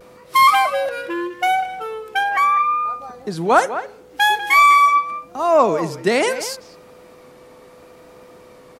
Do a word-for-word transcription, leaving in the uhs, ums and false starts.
Is what? what? Oh, is dance?